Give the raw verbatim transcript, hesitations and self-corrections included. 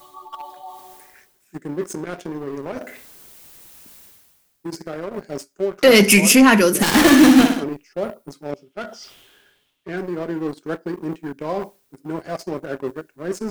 You can mix and match any way you like. Music I O has four tracks on each track, as well as effects, and the audio goes directly into your D A W with no hassle of aggregate devices.